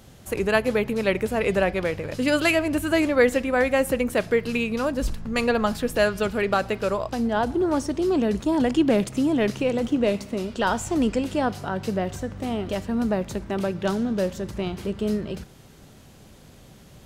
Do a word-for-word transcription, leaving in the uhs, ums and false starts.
So इधर आके बैठी हुई, लड़के सारे इधर आके बैठे हुए. So she was like, I mean, this is a university. Why are you guys sitting separately? You know, just mingle amongst yourselves और थोड़ी बातें करो. पंजाब यूनिवर्सिटी में लड़कियां अलग ही बैठती हैं, लड़के अलग ही बैठते हैं. क्लास से निकल के आप आके बैठ सकते हैं, कैफे में बैठ सकते हैं, बैकग्राउंड में बैठ सकते हैं, लेकिन एक